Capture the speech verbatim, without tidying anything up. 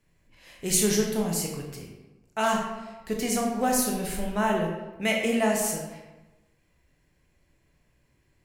Et se jetant à ses côtés. « Ah, que tes angoisses me font mal, mais hélas,